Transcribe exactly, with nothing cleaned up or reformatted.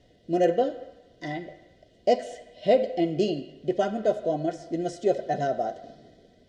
Munarba and ex-head and Dean, Department of Commerce, University of Allahabad.